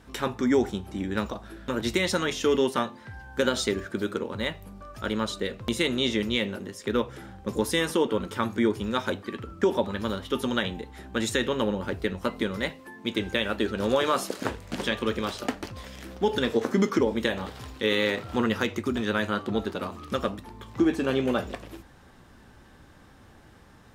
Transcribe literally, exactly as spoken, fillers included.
キャンプ用品っていうなんか、なんか自転車の一生堂さんが出している福袋がね、ありまして、にせんにじゅうにねんなんですけど、ごせんえん相当のキャンプ用品が入ってると。評価もね、まだ一つもないんで、まあ、実際どんなものが入ってるのかっていうのをね、見てみたいなというふうに思います。こちらに届きました。もっとね、こう、福袋みたいな、えー、ものに入ってくるんじゃないかなと思ってたら、なんか特別何もないね。